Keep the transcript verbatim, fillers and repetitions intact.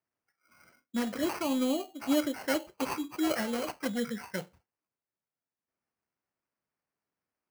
Malgré son nom, Vieux-Ruffec est situé à l'est de Ruffec.